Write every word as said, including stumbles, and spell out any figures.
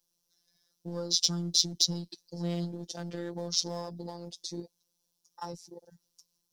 was trying to take land which under Welsh law belonged to Ifor.